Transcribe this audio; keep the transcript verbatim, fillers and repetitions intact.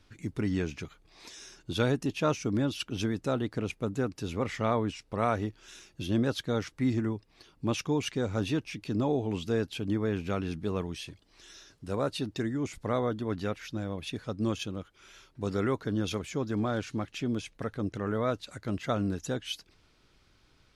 і приїжджих. За гэты час у Менск завіталі корэспандэнты з Варшавы, з Прагі, з нямецкага Шпігелю. Маскоўскія газетчыкі наогул, здаецца, не выязджалі з Беларусі. Даваць інтэрв'ю справа невадзячная ва ўсіх адносінах, бо далёка не заўсёды маеш магчымасць пракантраляваць аканчальны тэкст